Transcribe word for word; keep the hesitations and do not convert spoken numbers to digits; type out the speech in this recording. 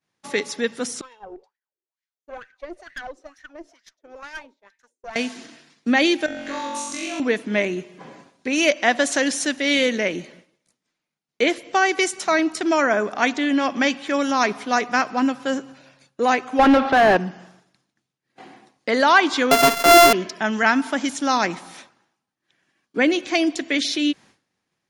prophets with the sword. So Jezebel sent a message to Elijah to say, "May the gods deal with me, be it ever so severely. If by this time tomorrow I do not make your life like that one of the like one of them." Elijah was afraid and ran for his life. When he came to Beersheba,